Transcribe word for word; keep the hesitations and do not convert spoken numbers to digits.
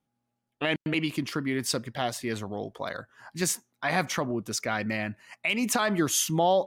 and maybe contribute in some capacity as a role player. Just, I have trouble with this guy, man. Anytime you're small